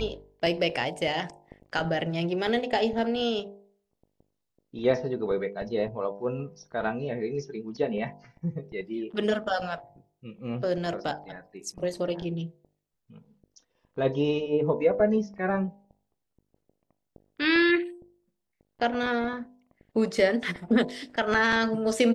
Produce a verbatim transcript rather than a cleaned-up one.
baik-baik aja kabarnya. Gimana nih Kak Ilham nih? Iya, saya juga baik-baik aja ya. Walaupun sekarang ini akhir ini sering hujan ya. Jadi, Bener banget, mm-mm, bener harus banget. hati-hati. Sore-sore gini. Mm. Lagi hobi apa nih sekarang? Hmm, karena hujan, karena musim